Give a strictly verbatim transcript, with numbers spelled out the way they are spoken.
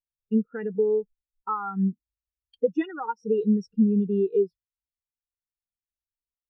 incredible. Um, the generosity in this community is